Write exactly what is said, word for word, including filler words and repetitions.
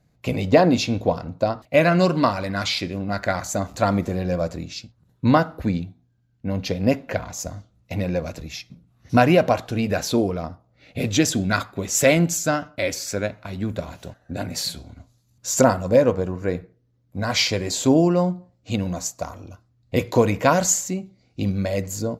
che negli anni cinquanta era normale nascere in una casa tramite le levatrici, ma qui non c'è né casa e né levatrici. Maria partorì da sola e Gesù nacque senza essere aiutato da nessuno. Strano, vero, per un re? Nascere solo in una stalla e coricarsi in mezzo